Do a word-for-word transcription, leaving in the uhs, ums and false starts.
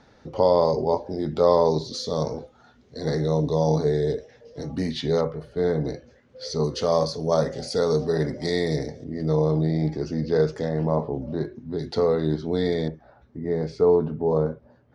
Paw, walking your dogs or something, and they gonna go ahead and beat you up and film it so Charleston White can celebrate again, you know what I mean? Because he just came off a big, victorious win against Soulja Boy.